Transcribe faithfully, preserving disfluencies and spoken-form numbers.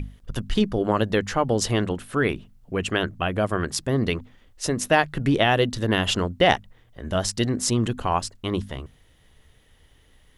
But the people wanted their troubles handled free, which meant by government spending, since that could be added to the national debt and thus didn't seem to cost anything.